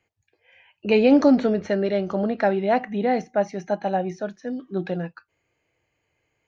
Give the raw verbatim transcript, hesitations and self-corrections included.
Gehien kontsumitzen diren komunikabideak dira espazio estatala bizortzen dutenak.